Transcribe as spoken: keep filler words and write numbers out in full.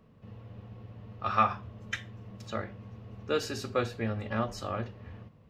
Aha, sorry. This is supposed to be on the outside.